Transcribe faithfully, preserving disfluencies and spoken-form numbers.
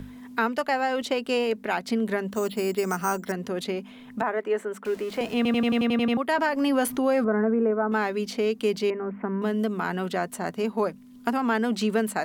આમ તો કહેવાયું છે કે પ્રાચીન ગ્રંથો છે, જે મહાગ્રંથો છે, ભારતીય સંસ્કૃતિ છે, એમ મોટાભાગની વસ્તુઓ એ વર્ણવી લેવામાં આવી છે કે જેનો સંબંધ માનવજાત સાથે હોય અથવા માનવ જીવન સાથે